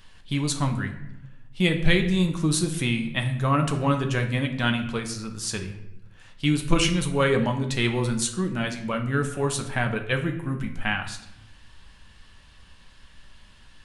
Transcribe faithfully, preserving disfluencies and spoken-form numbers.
He was hungry. He had paid the inclusive fee and had gone into one of the gigantic dining places of the city. He was pushing his way among the tables and scrutinizing by mere force of habit every group he passed.